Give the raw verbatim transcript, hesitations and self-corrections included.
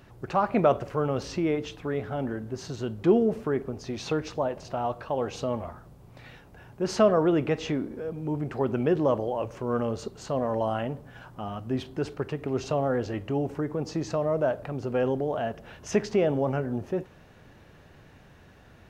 We're talking about the Ferno C H three hundred. This is a dual frequency searchlight style color sonar. This sonar really gets you moving toward the mid-level of Ferno's sonar line. Uh, these, this particular sonar is a dual frequency sonar that comes available at sixty and one hundred fifty.